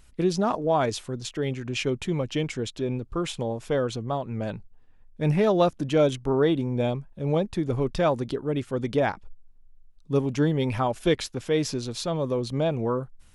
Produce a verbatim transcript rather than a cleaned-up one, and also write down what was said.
It is not wise for the stranger to show too much interest in the personal affairs of mountain men, and Hale left the judge berating them and went to the hotel to get ready for the Gap, little dreaming how fixed the faces of some of those men were